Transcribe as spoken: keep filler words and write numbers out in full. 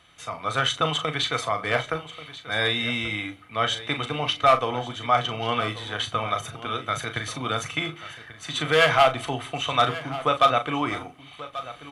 Nós já estamos com a investigação aberta, né, e nós temos demonstrado ao longo de mais de um ano aí de gestão na Secretaria, na Secretaria de Segurança que, se tiver errado e for o funcionário público, vai pagar pelo erro.